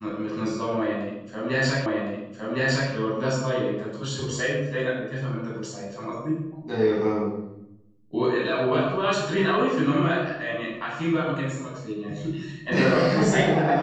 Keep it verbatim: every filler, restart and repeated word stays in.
م متنظّمة يعني فاهم، ليها شكل يعني فاهم، ليها شكل برضه، ليها style أنت بتخش بورسعيد تلاقي لأ، بتفهم إن أنت بورسعيد فاهم قصدي؟ ايوه فاهمك. ولأ وبرضه بقى شاطرين أوي في إن هم يعني عارفين بقى مكان السمك فين يعني أنت لو رُحت بورسعيد